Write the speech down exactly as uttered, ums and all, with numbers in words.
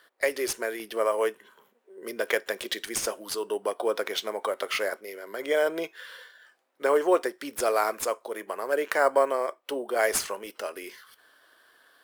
Egyrészt, mert így valahogy mind a ketten kicsit visszahúzódóbbak voltak, és nem akartak saját néven megjelenni, de hogy volt egy pizzalánc akkoriban Amerikában, a Two Guys from Italy.